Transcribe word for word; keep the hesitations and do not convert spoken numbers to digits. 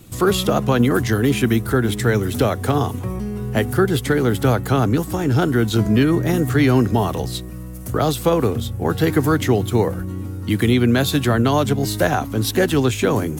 First stop on your journey should be Curtis Trailers dot com. At Curtis Trailers dot com, you'll find hundreds of new and pre-owned models. Browse photos or take a virtual tour. You can even message our knowledgeable staff and schedule a showing